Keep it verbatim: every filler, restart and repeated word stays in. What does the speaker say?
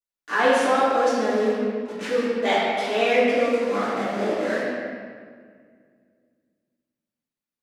I saw personally proof that care kills more than labor.